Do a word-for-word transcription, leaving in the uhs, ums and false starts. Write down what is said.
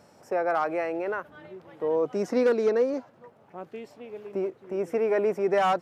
से अगर आगे आएंगे ना तो तीसरी गली है ना ये? हाँ तीसरी गली। ती, तीसरी गली सीधे हाथ